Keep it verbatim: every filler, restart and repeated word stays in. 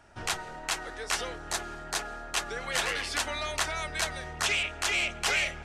I guess so. They wait for this shit for a long time, didn't they?